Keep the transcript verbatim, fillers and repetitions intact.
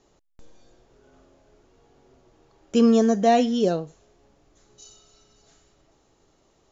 ты мне надоел